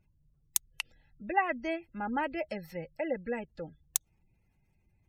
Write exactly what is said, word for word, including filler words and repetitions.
Bla de mama ɖe eve, ele bla etɔ̃.